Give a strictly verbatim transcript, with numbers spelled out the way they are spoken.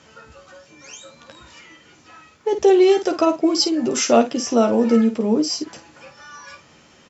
Это лето, как осень, душа кислорода не просит.